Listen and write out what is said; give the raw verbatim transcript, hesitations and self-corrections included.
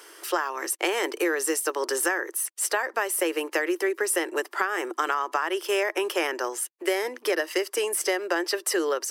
flowers, and irresistible desserts. Start by saving thirty-three percent with Prime on all body care and candles. Then get a fifteen-stem bunch of tulips